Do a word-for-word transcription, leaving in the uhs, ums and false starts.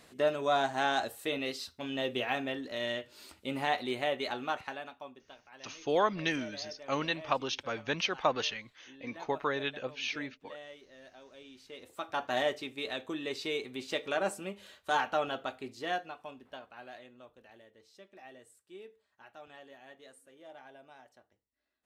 إذن وها finish قمنا بعمل إنهاء لهذه المرحلة. نقوم بالضغط على The Forum News is owned and published by Venture Publishing, Incorporated of Shreveport. أو أي شيء فقط هاتفي كل شيء بشكل رسمي، فأعطونا باكيجات. نقوم بالضغط على انلوكد على هذا الشكل، على سكيب، أعطونا هذه السيارة على ما أعتقد.